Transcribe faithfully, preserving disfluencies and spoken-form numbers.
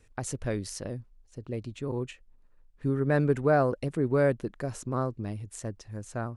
"I suppose so," said Lady George, who remembered well every word that Gus Mildmay had said to herself.